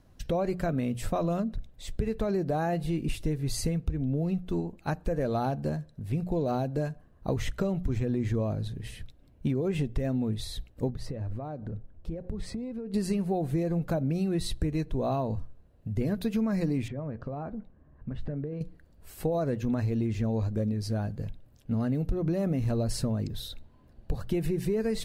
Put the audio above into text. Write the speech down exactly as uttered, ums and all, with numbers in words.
Historicamente falando, espiritualidade esteve sempre muito atrelada, vinculada aos campos religiosos. E hoje temos observado que é possível desenvolver um caminho espiritual dentro de uma religião, é claro, mas também fora de uma religião organizada. Não há nenhum problema em relação a isso, porque viver a